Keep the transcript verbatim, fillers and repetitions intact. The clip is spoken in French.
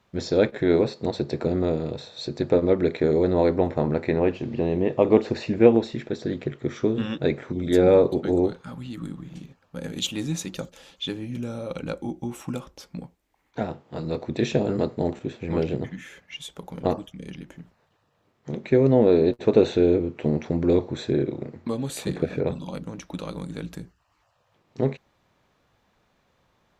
Mais c'est vrai que ouais, c'est- non, c'était quand même euh, c'était pas mal, Black, euh, ouais, noir et blanc, enfin Black and White, j'ai bien aimé. Ah, Ghost of Silver aussi, je sais pas si ça dit quelque chose, Mhm. avec Ça me dit Loulia, un truc, ouais. Oh. Ah oui, oui, oui. Ouais, je les ai ces cartes. J'avais eu la, la O O Full Art, moi. Ah, elle doit coûter cher elle maintenant en plus, Moi, je l'ai j'imagine. plus. Je sais pas combien elle Ah, coûte, mais je l'ai plus. ok, ouais, non, et toi, t'as ce- ton, ton bloc ou c'est ou Bah, moi, ton c'est euh, préféré? en noir et blanc, du coup, Dragon Exalté. Ok.